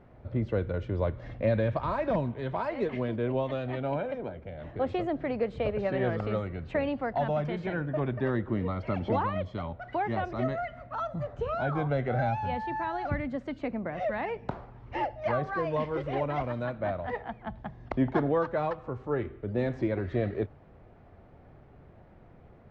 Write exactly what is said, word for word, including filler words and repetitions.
piece right there. She was like, and if I don't, if I get winded, well then, you know, anybody can. Well, she's so. in pretty good shape. If you haven't noticed. She's in really good shape. Training for a competition. Although I did get her to go to Dairy Queen last time she what? was on the show. For yes, I, ma I did make it happen. Yeah, she probably ordered just a chicken breast, right? Yeah, the ice cream right. lovers won out on that battle. You can work out for free with Nancy at her gym. It